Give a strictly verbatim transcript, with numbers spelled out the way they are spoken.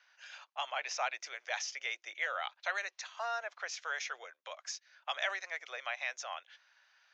Um, I decided to investigate the era. So I read a ton of Christopher Isherwood books, um, everything I could lay my hands on.